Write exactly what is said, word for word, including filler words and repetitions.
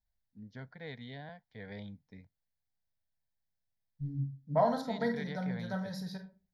Yo creería que veinte. Mm, Vámonos con Sí, yo veinte. Yo creería que también, yo también veinte. estoy, cer-